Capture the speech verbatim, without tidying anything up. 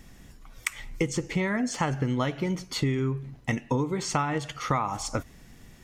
Its appearance has been likened to an oversized cross of